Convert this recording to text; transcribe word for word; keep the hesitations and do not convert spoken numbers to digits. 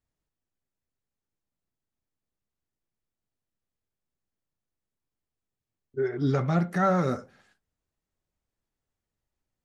Eh, La marca